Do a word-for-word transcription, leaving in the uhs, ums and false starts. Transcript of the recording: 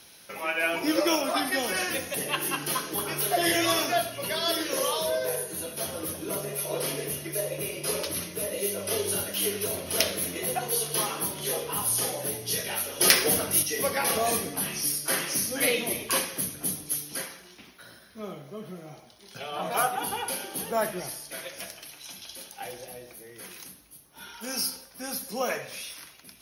Keep it going, keep it going. Look out, dog. Baby. No, don't turn around. Background. This, this pledge